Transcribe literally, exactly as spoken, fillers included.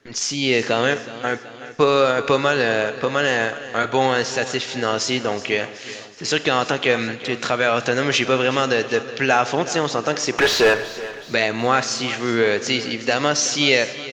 Si, euh, quand même, un, pas, un- pas mal, euh, pas mal euh, un bon incitatif financier. Donc, euh, c'est sûr qu'en tant que, euh, que travailleur autonome, j'ai pas vraiment de, de plafond. Tu sais, on s'entend que c'est plus, euh, ben moi, si je veux, euh, tu sais, évidemment, si, euh,